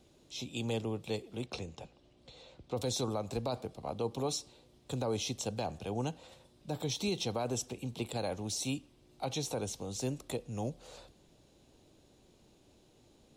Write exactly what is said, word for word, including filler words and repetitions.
și e-mail-urile lui Clinton. Profesorul l-a întrebat pe Papadopoulos, când au ieșit să bea împreună, dacă știe ceva despre implicarea Rusiei, acesta răspunzând că nu,